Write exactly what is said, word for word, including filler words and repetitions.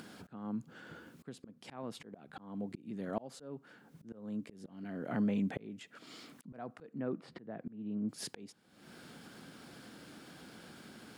chris mcallister dot com will get you there. Also, the link is on our, our main page, but I'll put notes to that meeting space.